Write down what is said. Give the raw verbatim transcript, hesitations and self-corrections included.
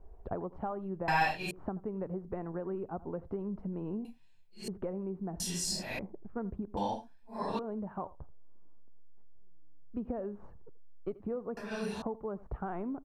I will tell you that it's something that has been really uplifting to me, is getting these messages from people who are willing to help. Because it feels like a really hopeless time